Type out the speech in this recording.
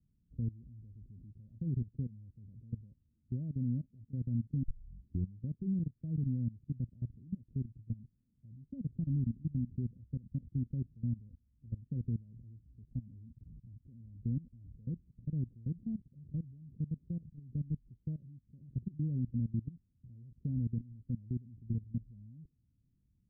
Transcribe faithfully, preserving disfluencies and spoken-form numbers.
Maybe I'm going to detail. I think it's good now, so that better, but yeah, when you have to have things, results being able to fight in the air and keep up after even at forty percent, uh, you still have a ton of movement, even with a seven point three plates around it. But I'm sure like, I guess the time isn't. I'm certainly what I'm doing. I'm good. Pedal Grover, okay, one cover shot, very good with the shot. He's, I keep relaying for no reason. Uh, you have piano again in the thing. I leave it to be able to mess around.